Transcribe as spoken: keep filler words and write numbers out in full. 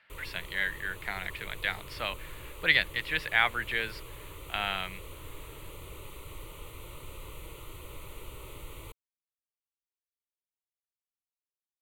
percent your, your account actually went down. So, but again, it's just averages. Um,